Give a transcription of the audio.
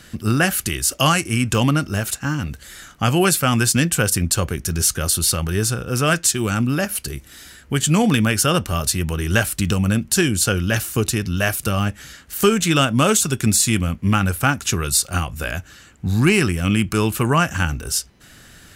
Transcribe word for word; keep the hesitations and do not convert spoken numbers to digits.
Lefties, that is dominant left hand. I've always found this an interesting topic to discuss with somebody, as, as I too am lefty, which normally makes other parts of your body lefty dominant too, so left-footed, left eye. Fuji, like most of the consumer manufacturers out there, really only build for right-handers.